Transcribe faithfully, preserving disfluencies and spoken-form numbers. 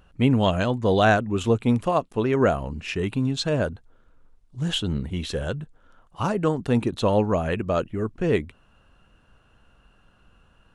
Meanwhile, the lad was looking thoughtfully around, shaking his head. "Listen," he said, "I don't think it's all right about your pig."